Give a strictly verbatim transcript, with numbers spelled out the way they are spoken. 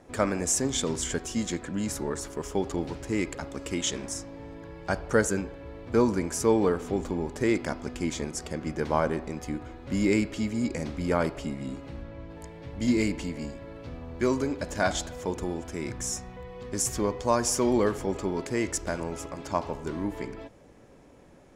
become an essential strategic resource for photovoltaic applications. At present, building solar photovoltaic applications can be divided into B A P V and B I P V. B A P V, Building Attached Photovoltaics, is to apply solar photovoltaics panels on top of the roofing.